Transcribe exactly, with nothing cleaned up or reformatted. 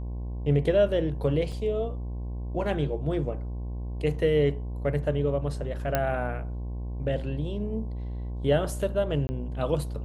Y me queda del colegio un amigo muy bueno. Que este, con este amigo vamos a viajar a Berlín y Ámsterdam en agosto.